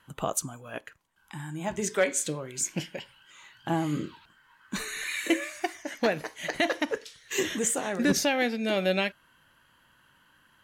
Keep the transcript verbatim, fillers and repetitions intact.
the parts of my work. And they have these great stories. um, what? The sirens. The sirens, no, they're not.